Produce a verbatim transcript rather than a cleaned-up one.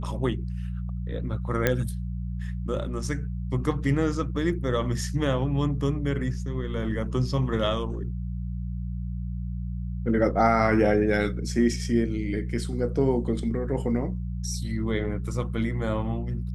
Ah, güey, eh, me acordé, de- no, no sé tú qué opinas de esa peli, pero a mí sí me daba un montón de risa, güey, la del gato ensombrerado, güey. El gato- ah, ya, ya, ya. Sí, sí, sí, el, el que es un gato con sombrero rojo, ¿no? Sí, güey, neta, esa peli me daba un